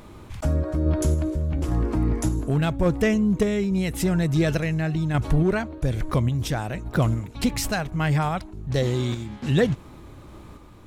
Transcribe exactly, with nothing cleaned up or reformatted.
Una potente iniezione di adrenalina pura per cominciare con Kickstart My Heart dei Led